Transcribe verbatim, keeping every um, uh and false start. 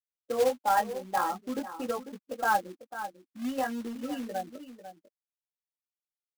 ಕಾಲದಿಂದ ಹುಡುಕ್ತಿರೋ ಪುಸ್ತಕ ಅದು. ಈ ಅಂಗಡಿಲೂ ಇಲ್ವಂತೆ.